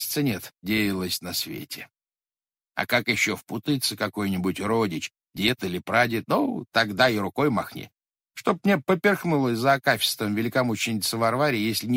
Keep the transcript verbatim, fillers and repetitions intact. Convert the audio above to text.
Сценет деялась на свете. А как еще впутается какой-нибудь родич, дед или прадед, ну, тогда и рукой махни. Чтоб мне поперхнулось за акафистом великомученицы Варваре, если не